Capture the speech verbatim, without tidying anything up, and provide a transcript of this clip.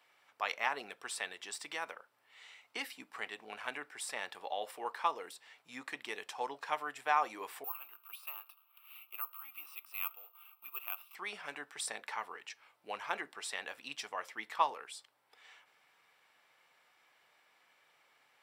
by adding the percentages together. If you printed one hundred percent of all four colors, you could get a total coverage value of four hundred percent. In our previous example, we would have three hundred percent coverage, one hundred percent of each of our three colors.